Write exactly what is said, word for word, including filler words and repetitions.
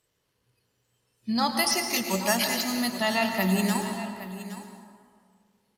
Nótese que el potasio es un metal alcalino